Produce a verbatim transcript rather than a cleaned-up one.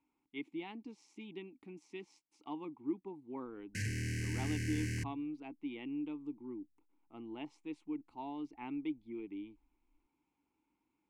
If the antecedent consists of a group of words, the relative comes at the end of the group, unless this would cause ambiguity.